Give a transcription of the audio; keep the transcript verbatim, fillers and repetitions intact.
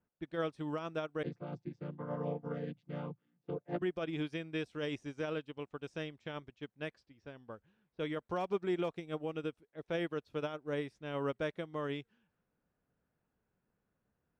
the girls who ran that race last December are overage now. So everybody who's in this race is eligible for the same championship next December. So you're probably looking at one of the favourites for that race now, Rebecca Murray.